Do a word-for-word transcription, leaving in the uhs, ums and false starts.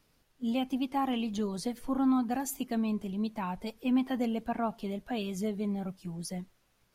Le attività religiose furono drasticamente limitate e metà delle parrocchie del paese vennero chiuse.